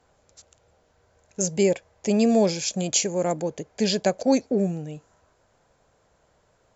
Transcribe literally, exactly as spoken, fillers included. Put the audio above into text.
сбер ты не можешь ничего работать ты же такой умный